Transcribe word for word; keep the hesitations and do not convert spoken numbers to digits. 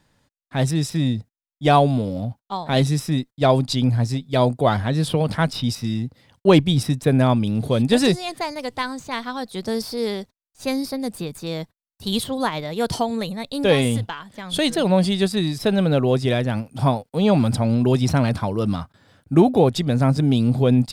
还是是妖魔、哦、还是是妖精还是妖怪，还是说他其实未必是真的要冥婚，就是因为在那个当下他会觉得是先生的姐姐提出来的又通灵，那应该是吧，这样子。所以这种东西就是圣人们的逻辑来讲，因为我们从逻辑上来讨论嘛，如果基本上是冥婚